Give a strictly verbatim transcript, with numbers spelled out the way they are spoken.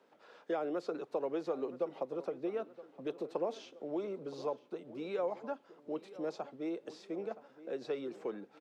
يعني مثلا الترابيزه اللي قدام حضرتك ديت بتترش وبالظبط دقيقه واحده وتتمسح بالاسفنجه زي الفل.